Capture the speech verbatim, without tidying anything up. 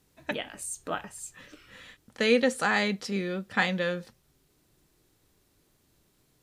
Yes, bless. They decide to kind of